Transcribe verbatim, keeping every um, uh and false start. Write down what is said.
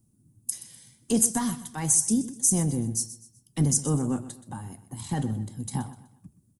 It's backed by steep sand dunes and is overlooked by the Headland Hotel.